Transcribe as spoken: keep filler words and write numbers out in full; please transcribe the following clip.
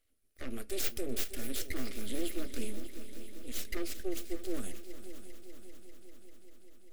Al mateix temps que és que es regeix la tribu, és que és constituent.